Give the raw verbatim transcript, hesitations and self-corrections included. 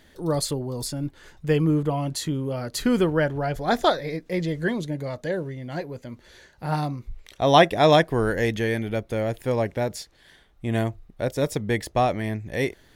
Russell Wilson. They moved on to uh, to the Red Rifle. I thought A J Green was going to go out there and reunite with him. Um, I like I like where A J ended up though. I feel like that's, you know, that's that's a big spot, man. A-